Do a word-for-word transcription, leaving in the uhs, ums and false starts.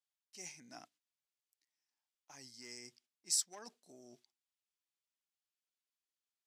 कहना। आइए इस वर्ड को